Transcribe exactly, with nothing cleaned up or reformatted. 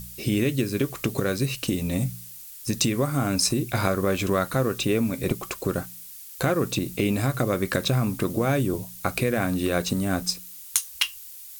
hiregye zirikutukura zihikaine zitirwa hansi aha rubaju rwa karoti emwe erikutukura. Karoti eineho akababi kakye aha mutwe gwayo ak'erangi ya kinyatsi.